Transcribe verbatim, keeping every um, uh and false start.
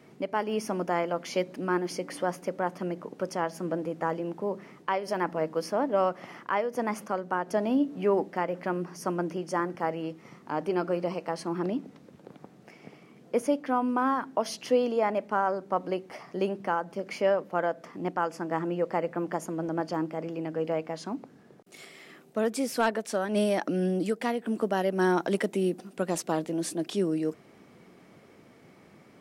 नेपाली समुदाय लक्षित मानसिक स्वास्थ्य प्राथमिक उपचार सम्बन्धी तालिमको आयोजना भएको छ र आयोजना स्थलबाट नै यो कार्यक्रम सम्बन्धी जानकारी दिन गइरहेका छौं हामी। यसै क्रममा अस्ट्रेलिया नेपाल पब्लिक लिङ्कका अध्यक्ष भरत नेपालसँग हामी यो कार्यक्रमका सम्बन्धमा जानकारी लिन गइरहेका छौं। भरतजी स्वागत छ। अनि यो कार्यक्रमको बारेमा अलिकति प्रकाश पारिदिनुस् न, के हो यो?